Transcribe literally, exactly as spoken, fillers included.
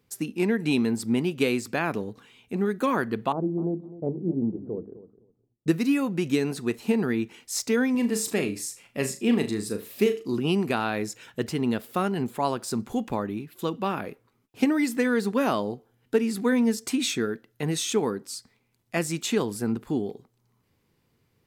the inner demon's many-gaze battle in regard to body image and eating disorders. The video begins with Henry staring into space as images of fit, lean guys attending a fun and frolicsome pool party float by. Henry's there as well, but he's wearing his t-shirt and his shorts as he chills in the pool.